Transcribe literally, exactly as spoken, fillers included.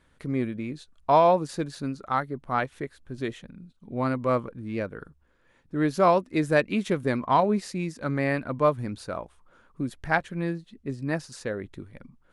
communities, all the citizens occupy fixed positions, one above the other. The result is that each of them always sees a man above himself, whose patronage is necessary to him.